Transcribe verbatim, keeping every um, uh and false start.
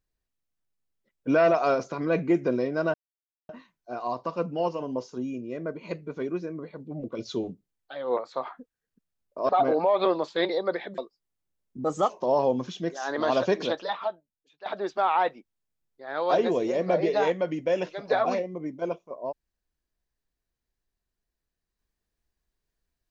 لا لا، استحملك جدا، لان انا اعتقد معظم المصريين يا اما بيحب فيروز يا اما بيحب ام كلثوم. ايوه صح. اه صح، ما- ومعظم المصريين يا اما بيحب خالص. بالظبط، اه هو مفيش ميكس يعني مش على مش فكره. هتلاقي حد مش هتلاقي حد بيسمعها عادي. يعني هو الناس ايوه، يا يا اما اما بي... ايه يا ده، اما بيبالغ دي في جامده حبها، يا قوي. اما بيبالغ في اه